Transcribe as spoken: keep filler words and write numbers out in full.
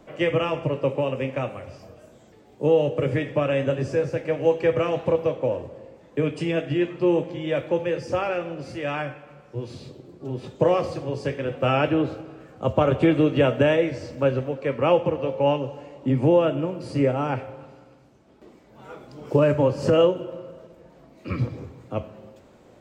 Quebrar o protocolo, vem cá, Márcio. Ô, prefeito Paranhos, dá licença que eu vou quebrar o protocolo. Eu tinha dito que ia começar a anunciar os, os próximos secretários a partir do dia dez, mas eu vou quebrar o protocolo e vou anunciar com emoção a